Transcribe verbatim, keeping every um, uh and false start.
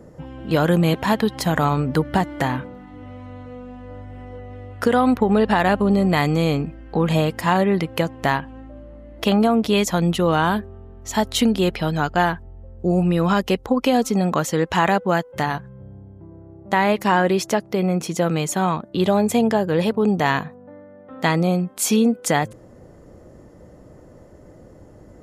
여름의 파도처럼 높았다. 그런 봄을 바라보는 나는 올해 가을을 느꼈다. 갱년기의 전조와 사춘기의 변화가 오묘하게 포개어지는 것을 바라보았다. 나의 가을이 시작되는 지점에서 이런 생각을 해본다. 나는 진짜